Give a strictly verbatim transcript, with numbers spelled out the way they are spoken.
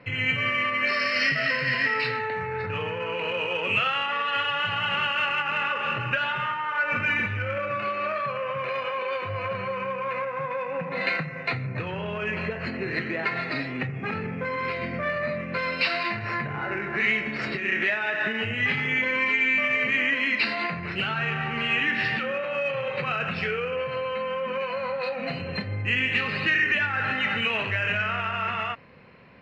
Видел стервятник много раз.